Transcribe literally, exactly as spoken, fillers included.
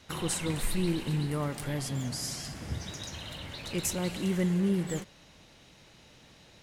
Khusro, feel in your presence. It's like even me that